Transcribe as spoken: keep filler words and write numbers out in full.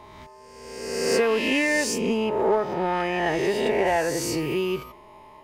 So here's the pork loin. I just took it out of the sous vide.